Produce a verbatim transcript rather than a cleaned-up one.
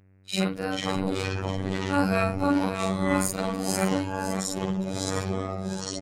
Это помог. Ага, помог.